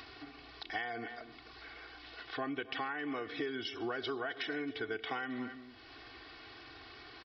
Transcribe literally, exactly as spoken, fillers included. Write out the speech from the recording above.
And from the time of his resurrection to the time